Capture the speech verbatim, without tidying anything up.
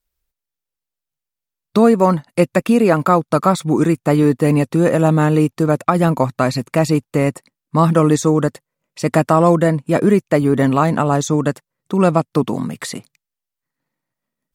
Toivon, että kirjan kautta kasvuyrittäjyyteen ja työelämään liittyvät ajankohtaiset käsitteet, mahdollisuudet sekä talouden ja yrittäjyyden lainalaisuudet tulevat tutummiksi.